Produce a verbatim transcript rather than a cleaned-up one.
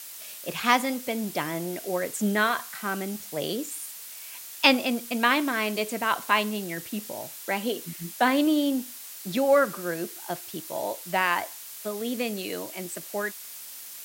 It hasn't been done, or it's not commonplace. And in, in my mind, it's about finding your people, right? Mm-hmm. Finding your group of people that believe in you and support